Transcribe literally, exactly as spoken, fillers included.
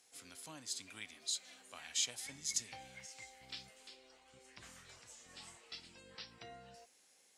from the finest ingredients by our chef and his team.